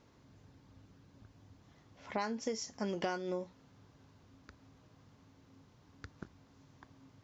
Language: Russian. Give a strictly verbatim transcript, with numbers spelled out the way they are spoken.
франсис нганну